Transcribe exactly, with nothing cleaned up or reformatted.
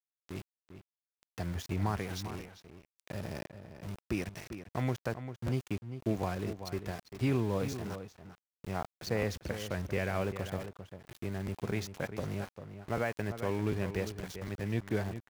tämmöisiä marjasia piirteitä. Mä muistan, että Niki kuvaili sitä hilloisena. Ja se espresso, en tiedä oliko se siinä niinku ristveton. Mä väitän, että se on ollut lyhyempi espresso, miten nykyään